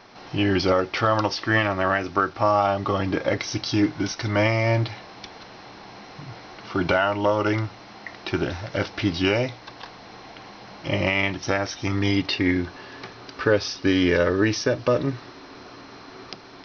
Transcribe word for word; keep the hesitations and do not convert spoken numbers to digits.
Here's our terminal screen on the Raspberry Pi. I'm going to execute this command for downloading to the F P G A, and it's asking me to press the uh, reset button.